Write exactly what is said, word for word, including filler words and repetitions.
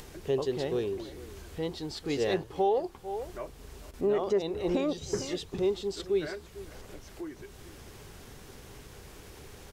Pinch okay. and squeeze. Pinch and squeeze. Yeah. And pull? No. No, just and, and pinch. You just, just pinch and squeeze. Just pinch and squeeze it.